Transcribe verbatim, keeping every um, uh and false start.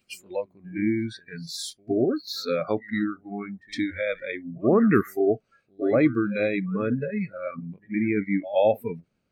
for local news and sports. I uh, hope you're going to have a wonderful Labor Day Monday. Um, many of you off of